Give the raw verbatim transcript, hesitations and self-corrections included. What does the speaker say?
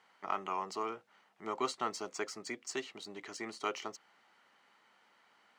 andauern soll. Im August neunzehnhundertsechsundsiebzig müssen die Kasims Deutschlands